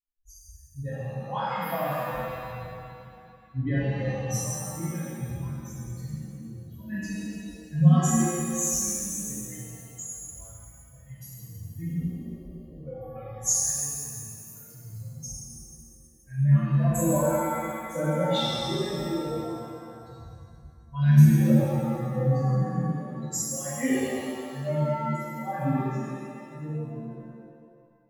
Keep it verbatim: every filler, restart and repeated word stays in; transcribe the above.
The white button we are going to submit and once it is and now that's a lot. So the question when I do that, just like it, and then five years